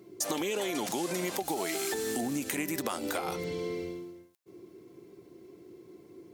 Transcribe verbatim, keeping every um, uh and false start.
Namero in ugodnimi pogoji. Unicredit banka.